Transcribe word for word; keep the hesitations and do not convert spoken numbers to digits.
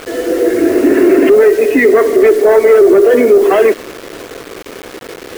तो मैं इसी वक्त में कौमी और वतनी मुखालिफ